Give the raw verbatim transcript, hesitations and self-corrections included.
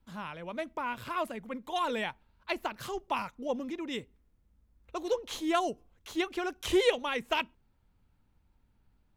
หาอะไรวะแม่งปลาข้าวใส่กูเป็นก้อนเลยอะไอสัตว์เข้าปากกูมึงคิดดูดิแล้วกูต้องเคี้ยวเคี้ยวเคี้ยวแล้วขี้ออกมาไอสัตว์